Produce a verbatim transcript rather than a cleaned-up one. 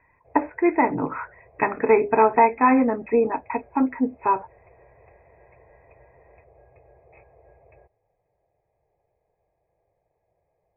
Ysgrifennwch gan greu brawddegau yn ymdrin â'r person cyntaf.